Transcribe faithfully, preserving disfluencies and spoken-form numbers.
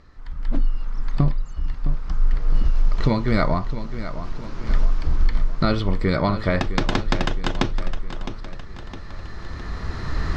Oh. Oh. Come on, give me that one. Come on, give me that one. Come on, give me that one. No, I just want to give me that one. Okay.